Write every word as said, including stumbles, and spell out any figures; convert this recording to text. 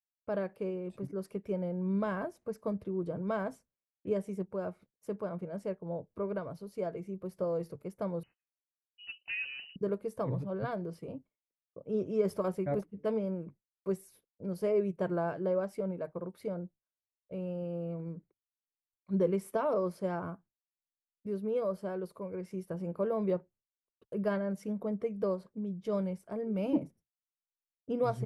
para que pues Sí. los que tienen más pues contribuyan más y así se pueda, se puedan financiar como programas sociales y pues todo esto que estamos, de lo que estamos hablando, ¿sí? Y, y esto hace pues que también pues, no sé, evitar la, la evasión y la corrupción em, del Estado, o sea, Dios mío, o sea, los congresistas en Colombia ganan cincuenta y dos millones al mes y no hacen